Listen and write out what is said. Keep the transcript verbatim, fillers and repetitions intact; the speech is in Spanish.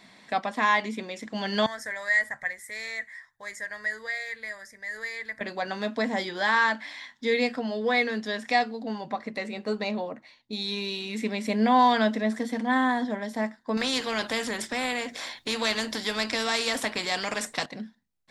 qué va a pasar, y si me dice como no, solo voy a desaparecer, o eso no me duele, o sí me duele, pero igual no me puedes ayudar, yo diría como, bueno, entonces, ¿qué hago como para que te sientas mejor? Y si me dice, no, no tienes que hacer nada, solo estar acá conmigo, no te desesperes, y bueno, entonces yo me quedo ahí hasta que ya nos rescaten.